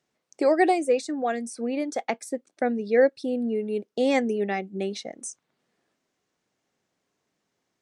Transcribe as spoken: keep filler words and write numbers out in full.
The organisation wanted Sweden to exit from the European Union and the United Nations.